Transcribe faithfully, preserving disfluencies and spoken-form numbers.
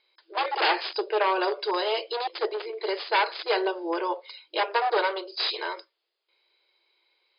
Ben presto, però, l'autore inizia a disinteressarsi al lavoro e abbandona medicina.